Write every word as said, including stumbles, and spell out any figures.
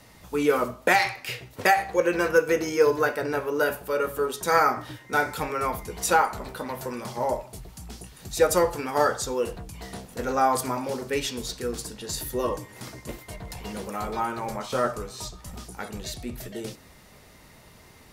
We are back, back with another video like I never left for the first time. Not coming off the top, I'm coming from the heart. See, I talk from the heart, so it, it allows my motivational skills to just flow. You know, when I align all my chakras, I can just speak for them.